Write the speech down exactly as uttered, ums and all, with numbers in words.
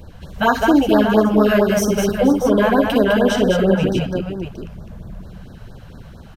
وقتی میگم برو مهندسی بخون، هنرم کنارش ادامه میدی.